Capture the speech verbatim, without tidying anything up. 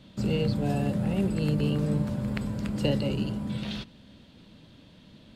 This is what I'm eating today.